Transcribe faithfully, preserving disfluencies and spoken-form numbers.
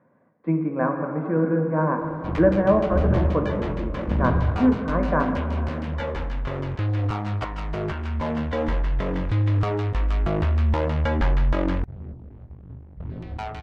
จริงๆแล้วมันไม่ใช่เรื่องยากและแม้ว่าเขาจะเป็นคนเอกเหมือนกันชื่อคล้ายกัน